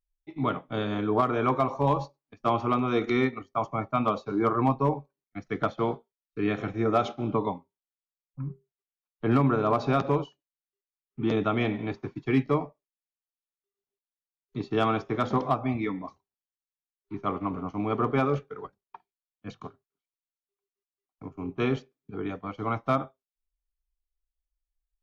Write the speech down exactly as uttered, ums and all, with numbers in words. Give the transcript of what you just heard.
Bueno, eh, en lugar de localhost, estamos hablando de que nos estamos conectando al servidor remoto, en este caso sería ejercicio dash punto com. El nombre de la base de datos viene también en este ficherito y se llama en este caso admin-bajo. Quizá los nombres no son muy apropiados, pero bueno, es correcto. Hacemos un test, debería poderse conectar.